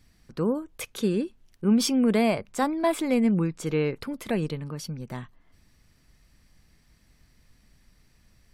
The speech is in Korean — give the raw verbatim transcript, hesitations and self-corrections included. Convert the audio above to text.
또 특히 음식물에 짠맛을 내는 물질을 통틀어 이르는 것입니다.